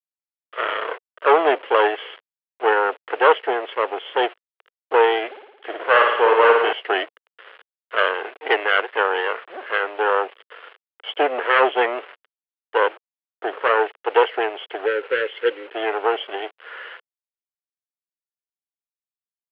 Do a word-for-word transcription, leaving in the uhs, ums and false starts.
uh, only place where pedestrians have a safe way to cross or around the street uh, in that area. And there are student housing that requires pedestrians to go across heading to university.